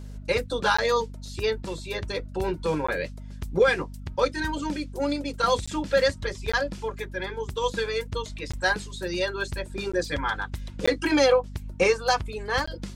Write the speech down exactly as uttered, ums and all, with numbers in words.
en tu dial ciento siete punto nueve. Bueno, hoy tenemos un, un invitado súper especial porque tenemos dos eventos que están sucediendo este fin de semana. El primero es la final